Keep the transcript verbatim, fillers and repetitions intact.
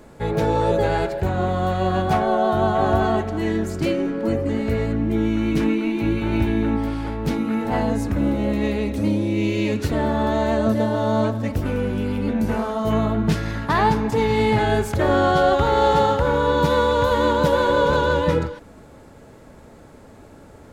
I know that God lives deep within me. He has made me a child of the kingdom, and He has done